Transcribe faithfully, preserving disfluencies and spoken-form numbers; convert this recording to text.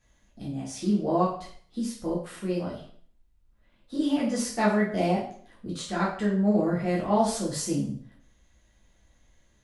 and as he walked, he spoke freely. He had discovered that which Doctor Moore had also seen.